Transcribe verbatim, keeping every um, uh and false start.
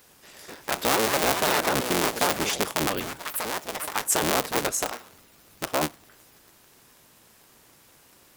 התורה מדברת על האדם כמורכב משני חומרים, עצמות ובשר, נכון?